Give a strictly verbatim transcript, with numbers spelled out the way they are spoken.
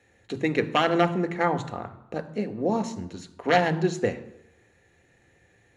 to think it fine enough in the Carol's time, but it wasn't as grand as that.